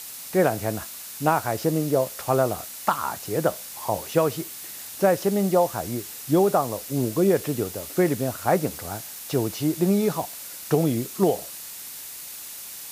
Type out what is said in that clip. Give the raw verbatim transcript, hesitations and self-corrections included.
这两天呢，南海鲜明礁传来了大捷的好消息，在鲜明礁海域游荡了五个月之久的菲律宾海警船九七零一号终于落